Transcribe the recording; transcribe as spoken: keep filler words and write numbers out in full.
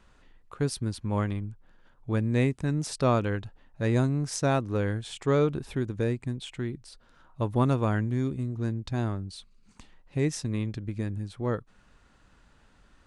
Christmas morning, when Nathan Stoddard, a young saddler, strode through the vacant streets of one of our New England towns, hastening to begin his work.